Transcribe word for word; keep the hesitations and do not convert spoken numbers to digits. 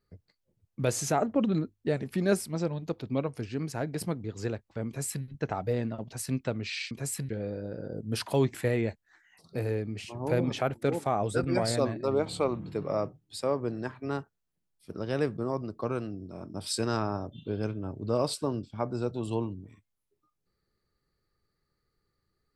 بس ساعات برضو يعني في ناس مثلا وانت بتتمرن في الجيم ساعات جسمك بيغزلك، فاهم؟ بتحس ان انت تعبان، او بتحس ان انت مش بتحس ان آه، مش قوي كفايه، آه، ما مش فاهم، هو مش عارف هو ترفع ده اوزان معينه. بيحصل ده بيحصل بتبقى بسبب ان احنا في الغالب بنقعد نقارن نفسنا بغيرنا، وده اصلا في حد ذاته ظلم يعني.